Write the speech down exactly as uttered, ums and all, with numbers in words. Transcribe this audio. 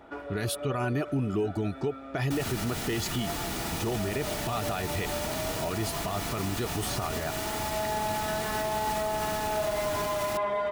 Restaurant نے ان لوگوں کو پہلے خدمت پیش کی جو میرے بعد آئے تھے، اور اس بات پر مجھے غصہ آ گیا۔